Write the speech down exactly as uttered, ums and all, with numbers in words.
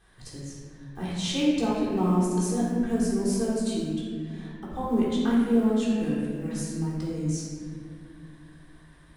I had shaped out at last a certain personal certitude, upon which I feel I shall go for the rest of my days.